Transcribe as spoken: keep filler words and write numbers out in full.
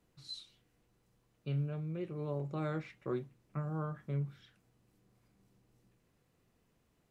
In the middle of the street, our house.